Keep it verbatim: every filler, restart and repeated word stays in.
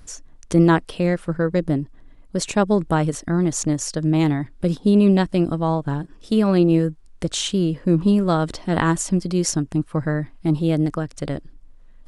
did not care for her ribbon, was troubled by his earnestness of manner, but he knew nothing of all that. He only knew that she, whom he loved, had asked him to do something for her, and he had neglected it.